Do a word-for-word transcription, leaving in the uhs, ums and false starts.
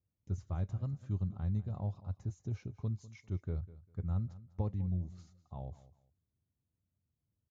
Des Weiteren führen einige auch artistische Kunststücke, genannt Body Moves, auf.